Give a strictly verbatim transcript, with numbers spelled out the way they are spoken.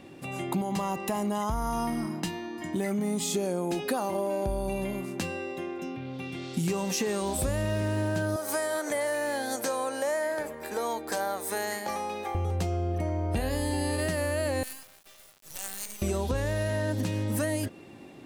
כמו מתנה למישהו קרוב. יום שעובר והנר דולק לא כבד, יורד